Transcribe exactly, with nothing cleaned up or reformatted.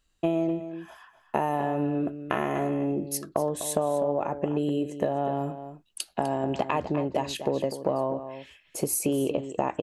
um, and also I believe the um, the admin dashboard as well, to see if that